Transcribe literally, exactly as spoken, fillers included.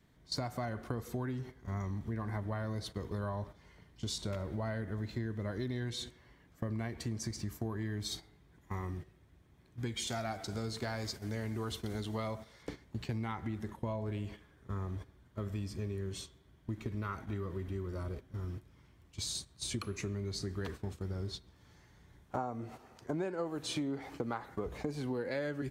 Sapphire Pro forty. Um, we don't have wireless, but they're all just uh, wired over here. But our in-ears from nineteen sixty-four ears. Um, big shout out to those guys and their endorsement as well. You cannot beat the quality um, of these in-ears. We could not do what we do without it. Um, just super tremendously grateful for those. Um, and then over to the MacBook. This is where everything